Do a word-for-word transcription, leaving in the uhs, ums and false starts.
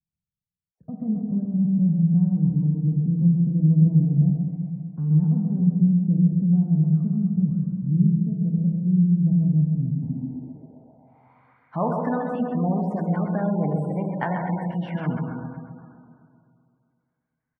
Open společenského závozu mezi dětským koustově Modré nebe a na obzoru se ještě rýsoval mlhový pruh v místě, kde před chvílí zapadlo slunce. Houstnoucí tmou se vnoupil jen svět elektrických lampů.